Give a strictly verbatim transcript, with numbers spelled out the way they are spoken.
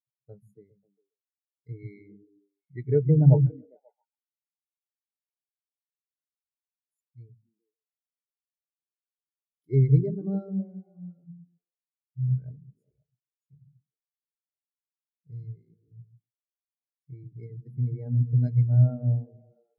Entonces, eh, yo creo que es la mujer. Sí. Eh, ella nomás me regaló. Eh, sí, que definitivamente es la que más